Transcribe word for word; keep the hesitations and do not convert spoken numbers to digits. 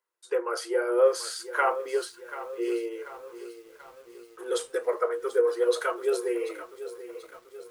demasiados cambios, eh, los departamentos demasiados cambios de